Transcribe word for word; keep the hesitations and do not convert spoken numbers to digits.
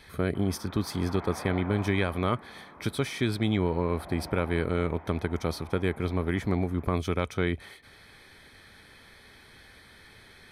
w instytucji z dotacjami będzie jawna. Czy coś się zmieniło w tej sprawie od tamtego czasu? Wtedy jak rozmawialiśmy, mówił pan, że raczej